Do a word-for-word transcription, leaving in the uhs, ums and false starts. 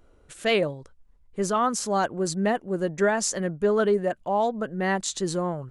failed. His onslaught was met with address and ability that all but matched his own.